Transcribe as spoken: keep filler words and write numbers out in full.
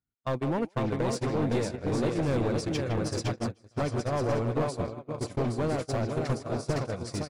I'll be monitoring the racing all year and will let you know when such occurrences happen, like with Harwell and Russell, which form well outside of the tropical cyclone season.